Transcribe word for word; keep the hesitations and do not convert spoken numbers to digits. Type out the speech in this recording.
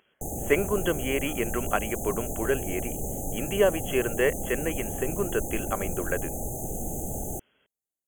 செங்குன்றம் ஏரி என்றும் அறியப்படும் புழல் ஏரி இந்தியாவைச் சேர்ந்த சென்னையின் செங்குன்றத்தில் அமைந்துள்ளது.